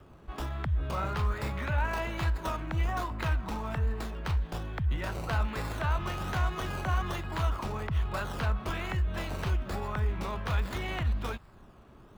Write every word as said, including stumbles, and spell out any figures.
Порой играет во мне алкоголь. Я самый-самый-самый-самый плохой, позабытый судьбой. Но поверь, только